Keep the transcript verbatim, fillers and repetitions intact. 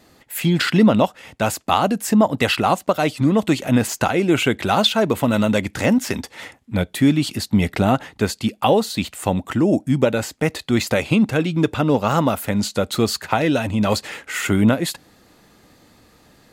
Viel schlimmer noch, das Badezimmer und der Schlafbereich nur noch durch eine stylische Glasscheibe voneinander getrennt sind. Natürlich ist mir klar, dass die Aussicht vom Klo über das Bett durchs dahinterliegende Panoramafenster zur Skyline hinaus schöner ist